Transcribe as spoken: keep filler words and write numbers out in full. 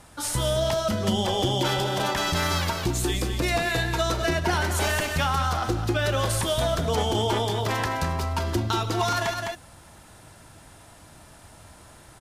Solo, sintiéndote tan cerca, pero solo.